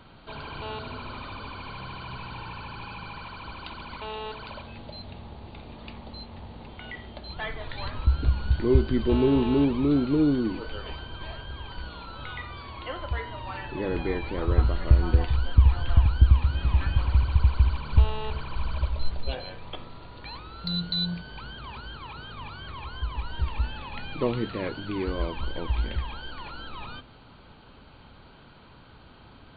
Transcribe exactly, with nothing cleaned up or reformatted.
Move, people, move, move, move, move. We got a Bearcat right behind us. Don't hit that V O. Okay.